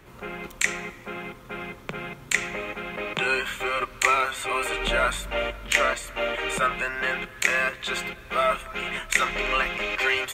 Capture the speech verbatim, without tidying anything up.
Do you feel the buzz or is it just me? Trust me, something in the air just above me, something like a dream.